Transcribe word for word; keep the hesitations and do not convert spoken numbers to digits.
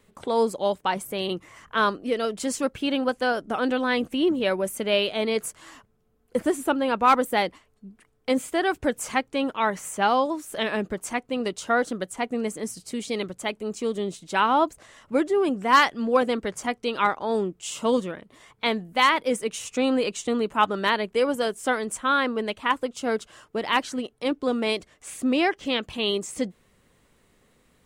close off by saying, um, you know, just repeating what the, the underlying theme here was today. And it's, this is something that Barbara said, instead of protecting ourselves and, and protecting the church and protecting this institution and protecting children's jobs, we're doing that more than protecting our own children. And that is extremely, extremely problematic. There was a certain time when the Catholic Church would actually implement smear campaigns to